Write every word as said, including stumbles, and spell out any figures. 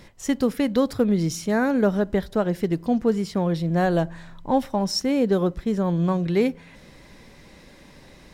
C'est au fait d'autres musiciens. Leur répertoire est fait de compositions originales en français et de reprises en anglais.